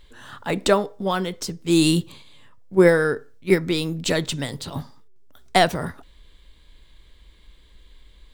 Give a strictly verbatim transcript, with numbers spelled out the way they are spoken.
I don't want it to be where you're being judgmental, ever.